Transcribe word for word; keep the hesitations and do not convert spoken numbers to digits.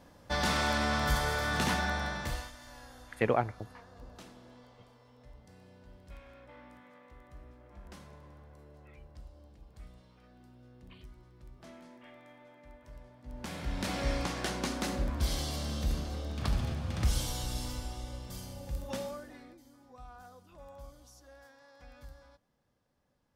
Chế độ ăn không?